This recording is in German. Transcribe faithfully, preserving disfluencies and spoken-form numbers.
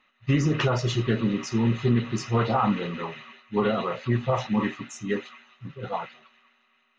Diese klassische Definition findet bis heute Anwendung, wurde aber vielfach modifiziert und erweitert.